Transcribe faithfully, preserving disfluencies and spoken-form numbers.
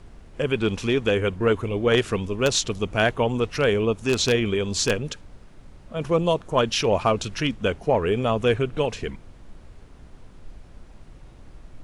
Evidently they had broken away from the rest of the pack on the trail of this alien scent, and were not quite sure how to treat their quarry now they had got him.